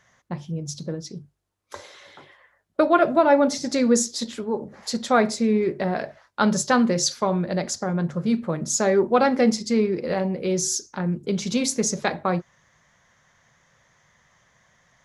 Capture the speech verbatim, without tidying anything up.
lacking in stability. But what, what I wanted to do was to, to try to uh, understand this from an experimental viewpoint. So what I'm going to do then is um, introduce this effect by